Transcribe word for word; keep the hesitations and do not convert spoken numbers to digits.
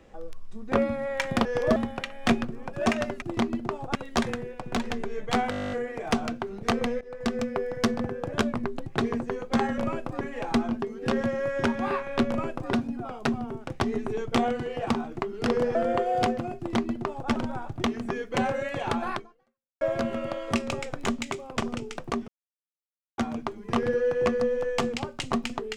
Today, today is the Republic Day. The burial today. Is the burial today. Is the burial today. Is the burial today.